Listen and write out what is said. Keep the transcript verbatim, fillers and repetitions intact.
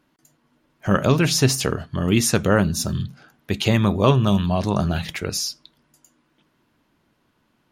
Her elder sister, Marisa Berenson, became a well-known model and actress.